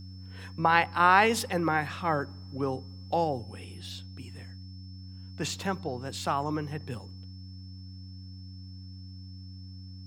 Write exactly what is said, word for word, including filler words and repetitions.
My eyes and my heart will always be there. This temple that Solomon had built